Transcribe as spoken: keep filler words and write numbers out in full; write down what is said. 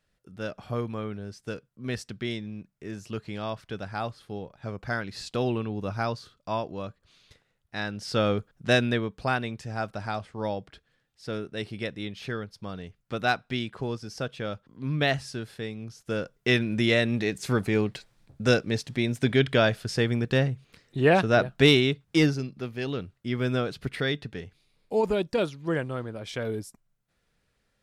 the homeowners that Mister Bean is looking after the house for have apparently stolen all the house artwork. And so then they were planning to have the house robbed so that they could get the insurance money. But that bee causes such a mess of things that in the end it's revealed that Mister Bean's the good guy for saving the day. Yeah. So that yeah. bee isn't the villain, even though it's portrayed to be. Although it does really annoy me that show is